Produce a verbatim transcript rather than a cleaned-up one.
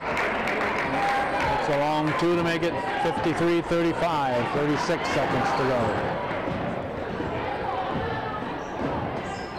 That's a long two to make it fifty-three thirty-five, thirty-six seconds to go.